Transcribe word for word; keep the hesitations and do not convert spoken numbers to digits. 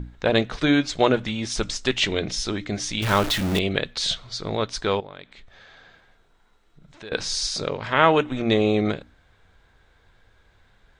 that includes one of these substituents so we can see how to name it. So let's go like this. So how would we name